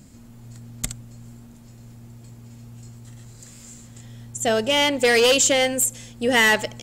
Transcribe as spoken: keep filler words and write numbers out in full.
So again, variations, you have